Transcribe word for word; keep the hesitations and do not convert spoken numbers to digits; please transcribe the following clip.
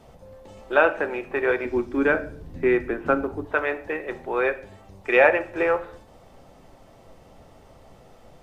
lanza el Ministerio de Agricultura eh, pensando justamente en poder crear empleos